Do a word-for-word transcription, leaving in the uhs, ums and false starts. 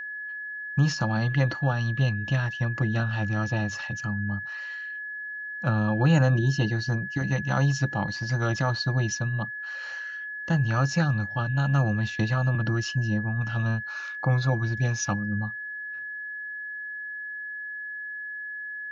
你扫完一遍吐完一遍，你第二天不一样还得要再踩脏吗？呃，我也能理解，就是就要要一直保持这个教室卫生嘛。但你要这样的话，那那我们学校那么多清洁工，他们工作不是变少了吗？